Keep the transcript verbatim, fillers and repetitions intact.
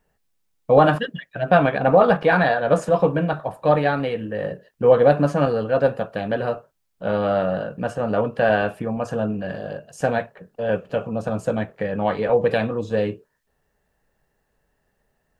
هو انا فاهمك انا فاهمك انا بقول لك يعني انا بس باخد منك افكار يعني ل- لوجبات مثلا للغدا انت بتعملها. آه مثلا لو انت في يوم مثلا آه، سمك، آه بتاكل مثلا سمك آه، نوع ايه او بتعمله ازاي؟